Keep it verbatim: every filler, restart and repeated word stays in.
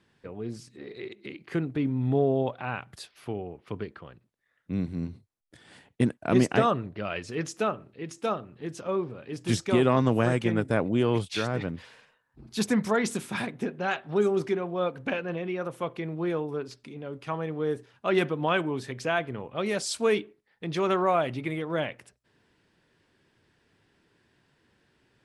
is it, it couldn't be more apt for for Bitcoin. Mm-hmm. In, I it's mean, done, I, guys. It's done. It's done. It's over. It's just get on the wagon freaking, that that wheel's driving. Just, just embrace the fact that that wheel's going to work better than any other fucking wheel that's, you know, coming with, oh yeah, but my wheel's hexagonal. Oh yeah, sweet. Enjoy the ride. You're going to get wrecked.